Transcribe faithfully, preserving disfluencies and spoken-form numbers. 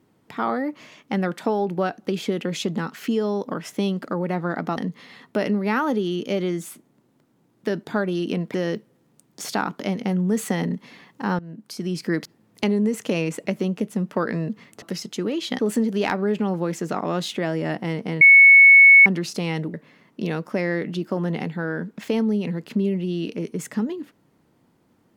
power, and they're told what they should or should not feel or think or whatever about them. But in reality, it is the party in the stop and, and listen um, to these groups. And in this case, I think it's important to the situation to listen to the Aboriginal voices of Australia and, and understand, you know, Claire G. Coleman and her family and her community is coming from.